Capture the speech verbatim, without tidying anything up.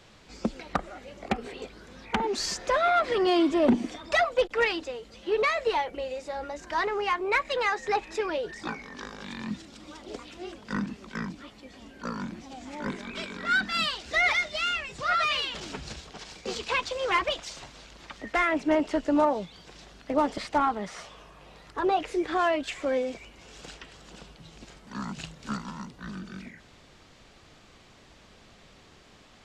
I'm starving, Edith. Don't be greedy. You know the oatmeal is almost gone and we have nothing else left to eat. It's Robbie! Look! Yeah, it's Robbie! Did you catch any rabbits? The Baron's men took them all. They want to starve us. I'll make some porridge for you.